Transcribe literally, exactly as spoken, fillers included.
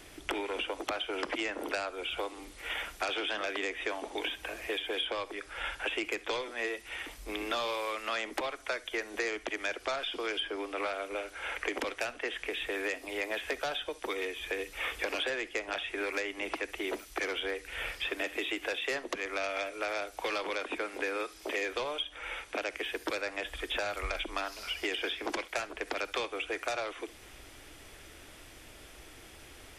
duros, son pasos bien dados, son pasos en la dirección justa, eso es obvio. Así que tome, no, no importa quién dé el primer paso, el segundo, la, la, lo importante es que se den. Y en este caso, pues eh, yo no sé de quién ha sido la iniciativa, pero se, se necesita siempre la, la colaboración de, do, de dos para que se puedan estrechar las manos, y eso es importante para todos de cara al futuro.